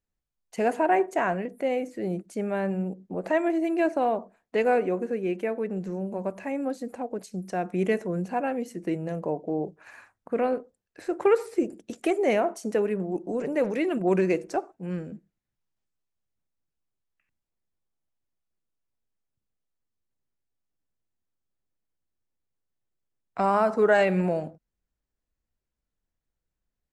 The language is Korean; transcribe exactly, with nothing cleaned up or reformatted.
제가 살아있지 않을 때일 수는 있지만, 뭐 타임머신 생겨서 내가 여기서 얘기하고 있는 누군가가 타임머신 타고 진짜 미래에서 온 사람일 수도 있는 거고, 그런, 수- 그럴 수 있, 있겠네요. 진짜 우리, 모- 우리, 근데 우리는 모르겠죠? 음. 아, 도라에몽.